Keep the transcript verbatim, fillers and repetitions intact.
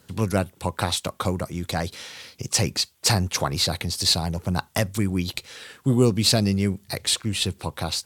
blood red podcast dot co dot uk. It takes ten, twenty seconds to sign up, and every week we will be sending you exclusive podcasts